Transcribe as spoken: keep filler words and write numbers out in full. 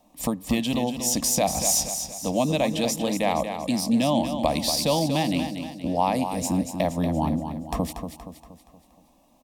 for digital success, the one that I just laid out, is known by so many. Why isn't everyone perfect?